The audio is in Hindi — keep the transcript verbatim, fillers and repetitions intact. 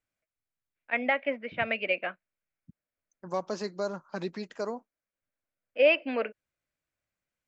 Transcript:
अंडा किस दिशा में गिरेगा? वापस एक बार रिपीट करो। एक मुर्गा